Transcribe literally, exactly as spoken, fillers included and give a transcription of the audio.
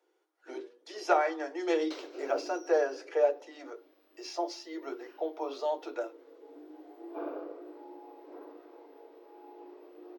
Le design numérique est la synthèse créative et sensible des composantes d'un